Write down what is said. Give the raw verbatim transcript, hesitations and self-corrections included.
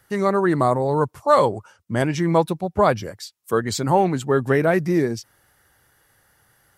on a remodel, or a pro managing multiple projects, Ferguson Home is where great ideas